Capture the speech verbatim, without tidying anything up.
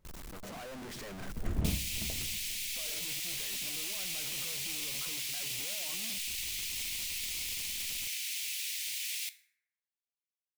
I understand that. But with two things. Number one, Michael McCarthy will have coached as long